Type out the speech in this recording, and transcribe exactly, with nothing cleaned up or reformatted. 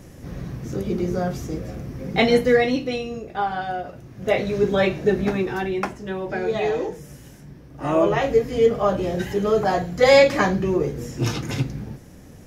So he deserves it. And is there anything uh, that you would like the viewing audience to know about yes. you? I would like the viewing audience to know that they can do it.